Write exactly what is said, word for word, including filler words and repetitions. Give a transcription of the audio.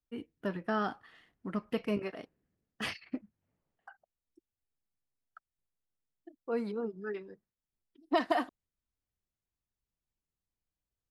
リットルがもうろっぴゃくえんぐらい。おいおいおいおい。